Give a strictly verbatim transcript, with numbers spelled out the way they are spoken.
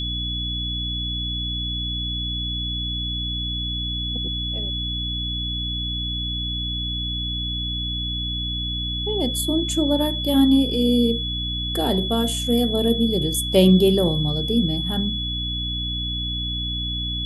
Evet. Evet, sonuç olarak yani e, galiba şuraya varabiliriz. Dengeli olmalı, değil mi? Hem